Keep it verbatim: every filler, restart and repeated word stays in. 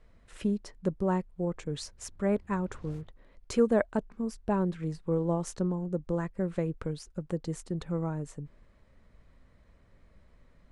feet the black waters spread outward, till their utmost boundaries were lost among the blacker vapours of the distant horizon.